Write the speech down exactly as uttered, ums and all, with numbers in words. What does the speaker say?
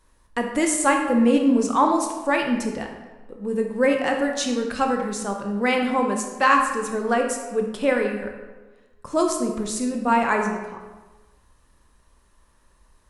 At this sight the maiden was almost frightened to death, but with a great effort she recovered herself and ran home as fast as her legs would carry her, closely pursued by Eisenkopf.